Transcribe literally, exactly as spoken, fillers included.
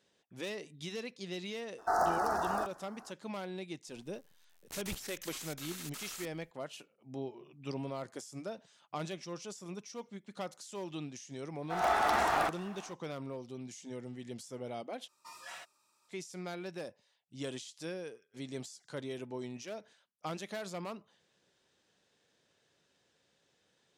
ve giderek ileriye doğru adımlar atan bir takım haline getirdi. Tabii ki tek başına değil, müthiş bir emek var bu durumun arkasında. Ancak George Russell'ın da çok büyük bir katkısı olduğunu düşünüyorum. Onun sabrının da çok önemli olduğunu düşünüyorum Williams'la beraber. Başka isimlerle de yarıştı Williams kariyeri boyunca. Ancak her zaman